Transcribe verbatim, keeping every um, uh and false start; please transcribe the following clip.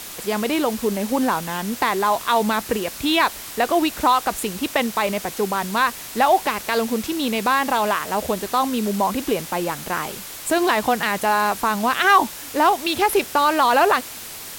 ยังไม่ได้ลงทุนในหุ้นเหล่านั้นแต่เราเอามาเปรียบเทียบแล้วก็วิเคราะห์กับสิ่งที่เป็นไปในปัจจุบันว่าแล้วโอกาสการลงทุนที่มีในบ้านเราล่ะเราควรจะต้องมีมุมมองที่เปลี่ยนไปอย่างไรซึ่งหลายคนอาจจะฟังว่าอ้าวแล้วมีแค่สิบตอนหรอแล้วหลัง